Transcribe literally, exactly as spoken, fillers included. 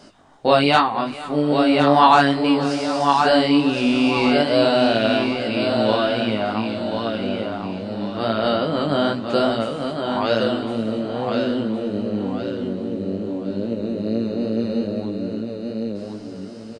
ويعفو عن السيئات ويعلم ما تفعلون